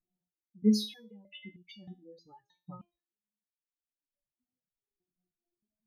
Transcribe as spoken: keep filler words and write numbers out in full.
This turned out to be Chandler's last fight.